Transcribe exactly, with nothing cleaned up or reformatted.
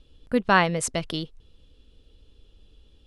Goodbye, Miss Becky.